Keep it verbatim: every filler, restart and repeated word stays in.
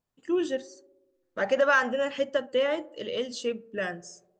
كلوجرز. بعد كده بقى عندنا الحتة بتاعت ال L shape plants.